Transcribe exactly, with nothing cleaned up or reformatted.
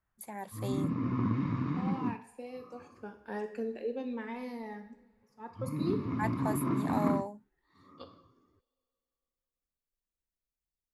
انت عارفاه؟ اه عارفاه تحفة. آه، كان تقريبا معاه سعاد حسني. سعاد حسني، اه.